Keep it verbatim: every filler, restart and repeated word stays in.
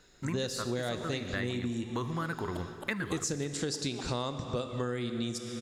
this where I think maybe it's an interesting comp, but Murray needs